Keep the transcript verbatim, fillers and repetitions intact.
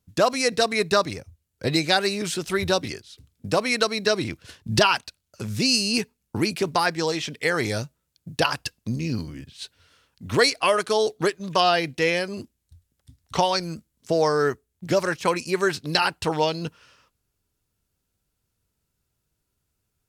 w w w, and you got to use the three W's, w w w dot the recombobulation area dot news. Great article written by Dan calling for Governor Tony Evers not to run